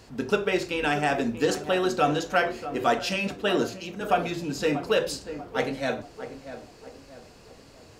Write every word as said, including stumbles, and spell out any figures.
The clip bass gain I have in this playlist on this track, if I change playlists, even if I'm using the same clips, I can have